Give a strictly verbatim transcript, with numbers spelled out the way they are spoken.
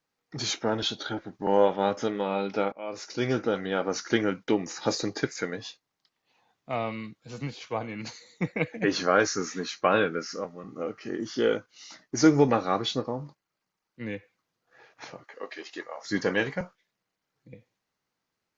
Die spanische Treppe. Boah, warte mal. Da, ah, das klingelt bei mir, aber es klingelt dumpf. Hast du einen Tipp für mich? Ähm, es ist nicht Spanien. Ich weiß es nicht. Spanien ist. Oh Mann, okay. Ich, äh, ist irgendwo im arabischen Raum? Nee, Fuck, okay, ich gebe auf. Südamerika? nee.